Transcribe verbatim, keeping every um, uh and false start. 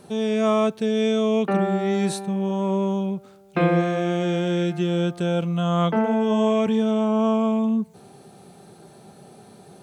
Beate o Cristo, Re di eterna gloria.